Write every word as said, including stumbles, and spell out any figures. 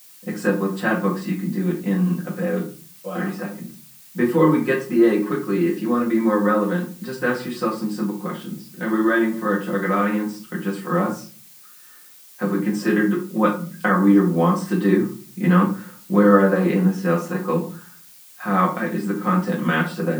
except with Chatbooks you can do it in about wow. thirty seconds. Before we get to the A quickly, if you want to be more relevant, just ask yourself some simple questions. Are we writing for our target audience or just for us? Have we considered what our reader wants to do? You know, where are they in the sales cycle? How is the content matched to that